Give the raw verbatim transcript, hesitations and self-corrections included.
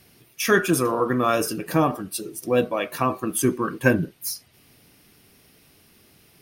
Churches are organized into conferences led by conference superintendents.